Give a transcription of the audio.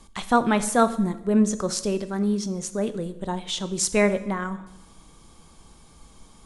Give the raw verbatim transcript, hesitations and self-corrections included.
I felt myself in that whimsical state of uneasiness lately, but I shall be spared it now.